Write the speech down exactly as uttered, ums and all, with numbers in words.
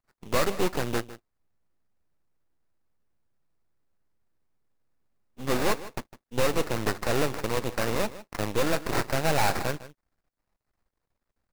برضو كان لازم بالظبط، برضو كان بيتكلم في نقطة تانية، كان بيقول لك اشتغل عشان